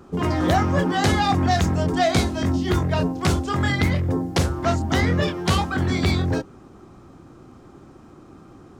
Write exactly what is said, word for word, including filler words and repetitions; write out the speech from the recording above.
Every day I bless the day that you got through to me. 'Cause baby, I believe that